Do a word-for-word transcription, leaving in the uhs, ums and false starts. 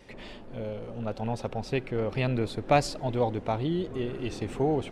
Euh, on a tendance à penser que rien ne se passe en dehors de Paris et, et c'est faux.